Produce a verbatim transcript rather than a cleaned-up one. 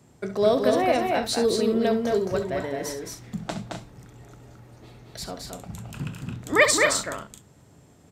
Glow? Because I have absolutely no clue what that is. So, so. Restaurant.